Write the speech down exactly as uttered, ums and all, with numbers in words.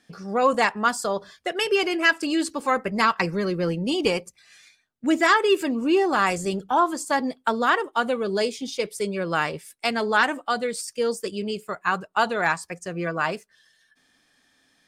grow that muscle that maybe I didn't have to use before, but now I really, really need it. Without even realizing, all of a sudden, a lot of other relationships in your life and a lot of other skills that you need for other aspects of your life